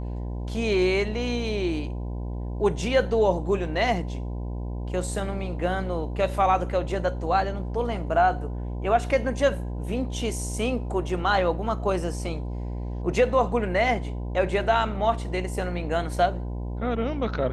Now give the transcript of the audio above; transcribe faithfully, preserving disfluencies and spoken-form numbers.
que ele... O dia do Orgulho Nerd, que eu, se eu não me engano, que é falado que é o dia da toalha, eu não tô lembrado. Eu acho que é no dia vinte e cinco de maio, alguma coisa assim. O dia do Orgulho Nerd é o dia da morte dele, se eu não me engano, sabe? Caramba, cara,